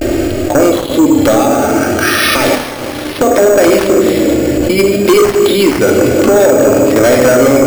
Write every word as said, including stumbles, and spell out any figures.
consultar só falta isso e pesquisa, prova, você vai entrar no